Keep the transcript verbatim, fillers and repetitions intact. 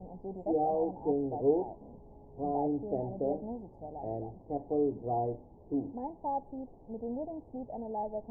Xiao King Road, Prime Center, and Keppel Drive two. Mein Fazit: Mit dem Reading Sleep Analyzer